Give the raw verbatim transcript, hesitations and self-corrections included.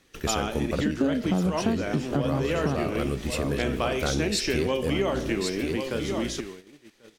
che si è compartito la notizia mese importante che